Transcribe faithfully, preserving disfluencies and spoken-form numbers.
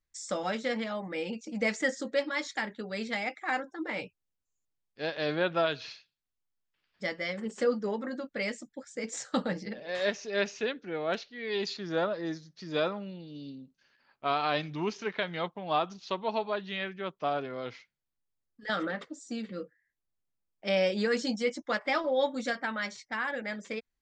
Soja realmente. E deve ser super mais caro, que o whey já é caro também. É, é verdade. Já deve ser o dobro do preço por ser de soja. É, é sempre, eu acho que eles fizeram, eles fizeram um- a, a indústria caminhou para um lado só para roubar dinheiro de otário, eu acho. Não, não é possível. É, e hoje em dia, tipo, até o ovo já tá mais caro, né? Não sei